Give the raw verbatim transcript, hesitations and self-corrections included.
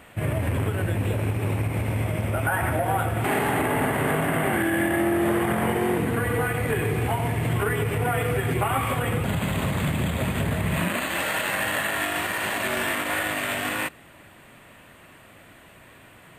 The Mac one. Three races. Three races. Marshalling.